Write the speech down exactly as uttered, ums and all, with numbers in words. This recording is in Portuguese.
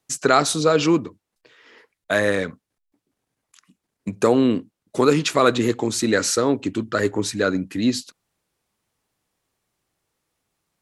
traços ajudam. É, então, quando a gente fala de reconciliação, que tudo está reconciliado em Cristo,